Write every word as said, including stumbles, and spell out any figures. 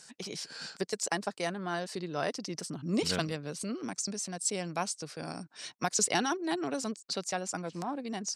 Ich, ich würde jetzt einfach gerne mal für die Leute, die das noch nicht ja. von dir wissen, magst du ein bisschen erzählen, was du für, magst du es Ehrenamt nennen oder sonst soziales Engagement oder wie nennst du